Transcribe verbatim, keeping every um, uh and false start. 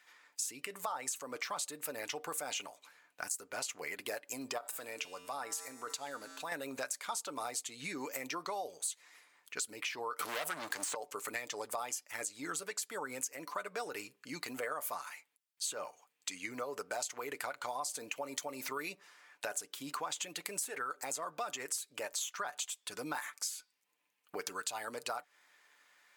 Seek advice from a trusted financial professional. That's the best way to get in-depth financial advice and retirement planning that's customized to you and your goals. Just make sure whoever you consult for financial advice has years of experience and credibility you can verify. So, do you know the best way to cut costs in twenty twenty-three? That's a key question to consider as our budgets get stretched to the max. With the retirement dot